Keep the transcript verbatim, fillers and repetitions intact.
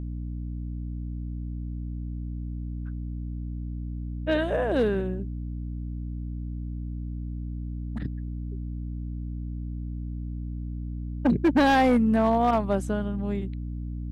Uh. Ay, no, ambas son muy